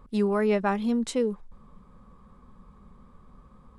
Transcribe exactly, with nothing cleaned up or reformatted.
You worry about him too.